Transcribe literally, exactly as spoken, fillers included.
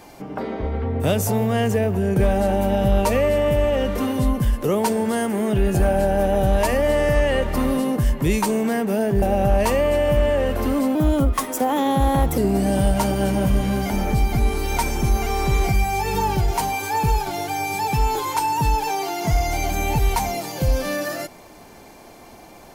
हंसूं मैं जब गाए तू, रोऊं मैं मुरझाए तू, भीगूं मैं भराए तू साथ यार।